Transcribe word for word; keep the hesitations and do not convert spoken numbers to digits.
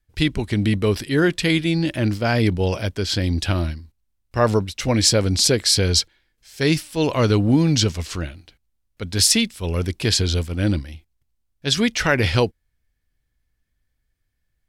People can be both irritating and valuable at the same time. Proverbs twenty-seven six says, "Faithful are the wounds of a friend, but deceitful are the kisses of an enemy." As we try to help